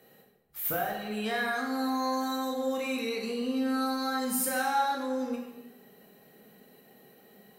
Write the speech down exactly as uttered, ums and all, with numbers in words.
فلينظر الإنسان